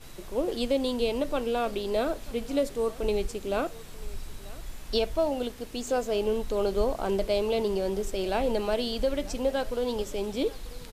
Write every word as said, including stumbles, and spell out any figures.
இருக்கும். இதை நீங்கள் என்ன பண்ணலாம் அப்படின்னா ஃப்ரிட்ஜில் ஸ்டோர் பண்ணி வச்சுக்கலாம். எப்போ உங்களுக்கு பீஸா செய்யணும்னு தோணுதோ அந்த டைமில் நீங்கள் வந்து செய்யலாம். இந்த மாதிரி இதை விட சின்னதாக கூட நீங்கள் செஞ்சு